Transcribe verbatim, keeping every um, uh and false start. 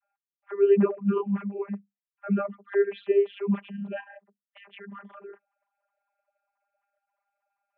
I really don't know, my boy. I'm not prepared to say so much as that, answered my mother.